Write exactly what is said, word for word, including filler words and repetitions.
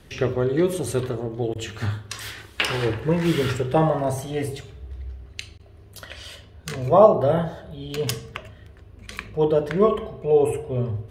Польется с этого болтика. Вот. Мы видим, что там у нас есть вал, да, и под отвертку плоскую